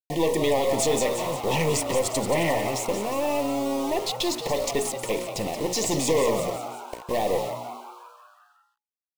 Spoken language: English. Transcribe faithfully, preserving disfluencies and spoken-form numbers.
He looked at me all concerned. He's like, what are we supposed to wear? And I said, no, let's just participate tonight. Let's just observe, rather.